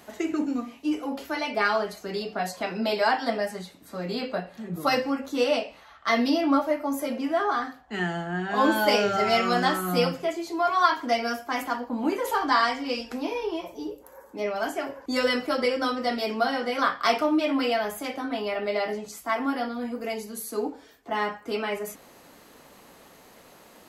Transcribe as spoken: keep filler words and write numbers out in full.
Tem uma. E o que foi legal lá de Floripa, acho que a melhor lembrança de Floripa é foi porque a minha irmã foi concebida lá. Ah. Ou seja, minha irmã nasceu porque a gente morou lá, porque daí meus pais estavam com muita saudade e, e minha irmã nasceu. E eu lembro que eu dei o nome da minha irmã, eu dei lá. Aí como minha irmã ia nascer também, era melhor a gente estar morando no Rio Grande do Sul pra ter mais assim.